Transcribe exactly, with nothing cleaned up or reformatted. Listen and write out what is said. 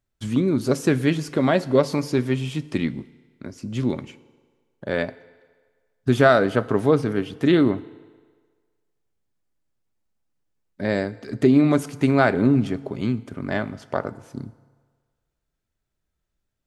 vinhos, as cervejas que eu mais gosto são cervejas de trigo, né, assim, de longe. É. Você já, já provou a cerveja de trigo? É, tem umas que tem laranja, coentro, né? Umas paradas assim.